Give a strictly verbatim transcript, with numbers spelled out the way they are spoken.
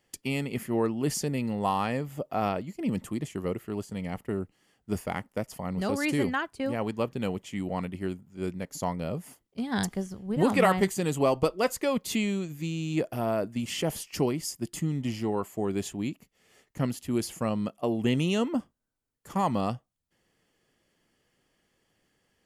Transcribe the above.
in. If you're listening live, uh, you can even tweet us your vote if you're listening after the fact. That's fine with no us too. No reason not to. Yeah, we'd love to know what you wanted to hear the next song of. Yeah, because we don't We'll get mind. our picks in as well. But let's go to the uh, the chef's choice. The tune du jour for this week comes to us from Illenium, comma,